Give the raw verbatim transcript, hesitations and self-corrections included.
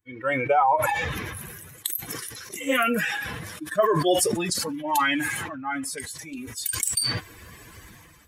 and drain it out. And the cover bolts, at least for mine, are nine sixteenths.